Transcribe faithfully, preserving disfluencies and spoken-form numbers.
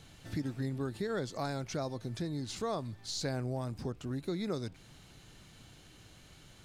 Peter Greenberg here as Eye on Travel continues from San Juan, Puerto Rico. You know that